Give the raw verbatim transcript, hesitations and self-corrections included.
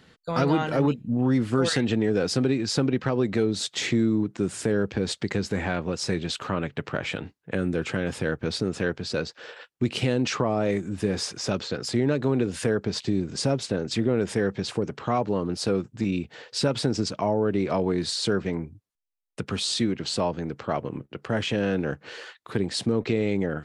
going I would, on. I would reverse engineer that. Somebody, somebody probably goes to the therapist because they have, let's say, just chronic depression, and they're trying a therapist, and the therapist says, we can try this substance. So you're not going to the therapist to do the substance, you're going to the therapist for the problem. And so the substance is already always serving the pursuit of solving the problem of depression or quitting smoking or